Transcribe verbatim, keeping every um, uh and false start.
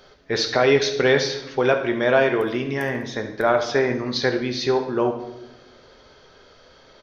Sky Express fue la primera aerolínea en centrarse en un servicio low